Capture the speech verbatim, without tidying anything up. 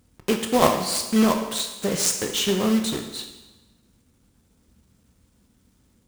It was not this that she wanted.